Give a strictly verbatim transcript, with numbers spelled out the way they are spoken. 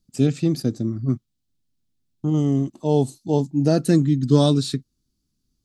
Senin film seti mi? Hı. Hı, of of zaten gü- doğal ışık.